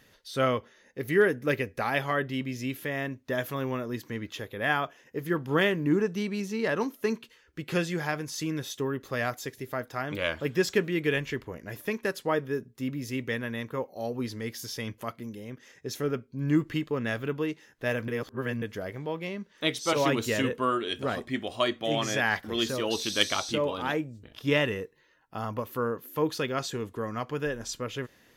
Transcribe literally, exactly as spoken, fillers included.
So if you're a, like a diehard D B Z fan, definitely want to at least maybe check it out. If you're brand new to D B Z, I don't think because you haven't seen the story play out sixty-five times, yeah. like this could be a good entry point. And I think that's why the D B Z, Bandai Namco, always makes the same fucking game, is for the new people inevitably that have been able to prevent the Dragon Ball game. Especially so with Super, it. Right. people hype on exactly. it, release so, the old shit that got people so in I it. I yeah. get it, um, but for folks like us who have grown up with it, and especially